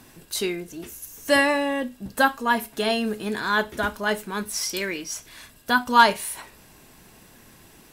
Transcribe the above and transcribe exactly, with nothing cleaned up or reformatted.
to the third Duck Life game in our Duck Life Month series. Duck Life.